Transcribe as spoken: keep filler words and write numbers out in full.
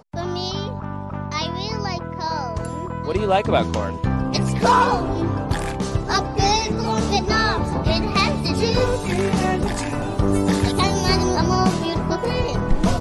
For me, I really like corn. What do you like about corn? It's corn! A big corn with knobs. It has the juice.